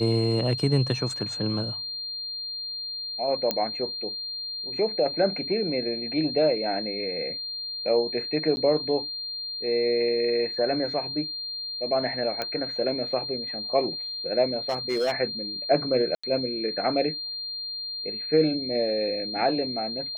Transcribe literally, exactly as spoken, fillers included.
إيه، اكيد انت شفت الفيلم ده. اه طبعا شفته، وشفت افلام كتير من الجيل ده يعني. لو تفتكر برضه إيه سلام يا صاحبي. طبعا احنا لو حكينا في سلام يا صاحبي مش هنخلص. سلام يا صاحبي واحد من اجمل الافلام اللي اتعملت. الفيلم آه، معلم مع الناس